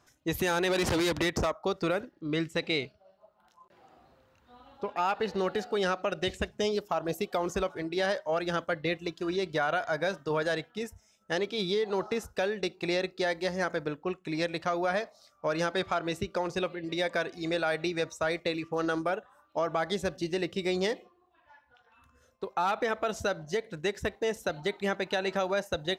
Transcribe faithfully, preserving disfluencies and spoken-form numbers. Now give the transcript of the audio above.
इससे आने वाली सभी अपडेट्स आपको तुरंत मिल सके। तो आप इस नोटिस को यहाँ पर देख सकते हैं, ये फार्मेसी काउंसिल ऑफ इंडिया है और यहाँ पर डेट लिखी हुई है ग्यारह अगस्त दो हज़ार इक्कीस, यानी कि ये नोटिस कल डिक्लेयर किया गया है। यहाँ पे बिल्कुल क्लियर लिखा हुआ है और यहाँ पे फार्मेसी काउंसिल ऑफ इंडिया का email ID, website, telephone number और बाकी सब चीज़ें लिखी गई हैं। तो आप यहाँ पर सब्जेक्ट देख सकते हैं, सब्जेक्ट यहाँ पे क्या लिखा हुआ है, सब्जेक्ट